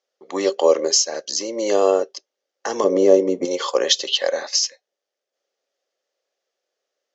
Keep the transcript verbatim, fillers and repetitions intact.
بوی قرمه سبزی میاد، اما میای میبینی خورشت کرفسه.